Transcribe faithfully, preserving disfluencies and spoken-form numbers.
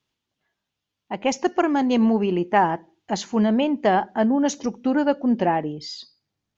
Aquesta permanent mobilitat es fonamenta en una estructura de contraris.